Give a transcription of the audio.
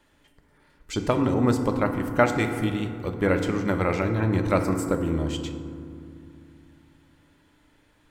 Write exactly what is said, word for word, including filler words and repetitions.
Przytomny umysł potrafi w każdej chwili odbierać różne wrażenia, nie tracąc stabilności.